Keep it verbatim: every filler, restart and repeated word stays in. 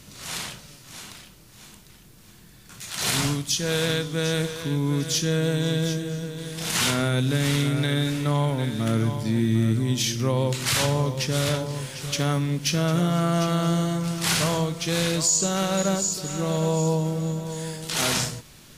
کوچه به کوچه نعلین نامردیش را پاک کم کم تا که سرت را از